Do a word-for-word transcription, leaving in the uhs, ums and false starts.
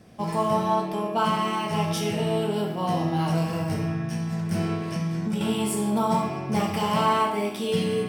言葉が宙を舞う水の中で聞